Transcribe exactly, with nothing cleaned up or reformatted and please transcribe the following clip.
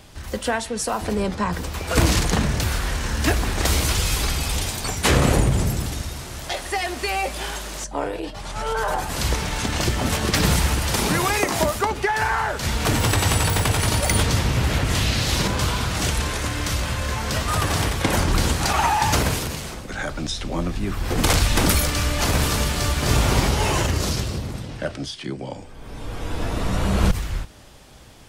The trash will soften the impact. It's empty! Sorry. What are you waiting for? Go get her! What happens to one of you happens to you all.